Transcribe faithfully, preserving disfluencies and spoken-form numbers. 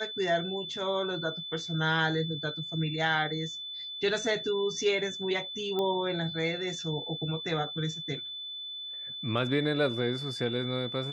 de cuidar mucho los datos personales, los datos familiares. Yo no sé tú si eres muy activo en las redes o, o cómo te va con ese tema. Más bien en las redes sociales no me pasa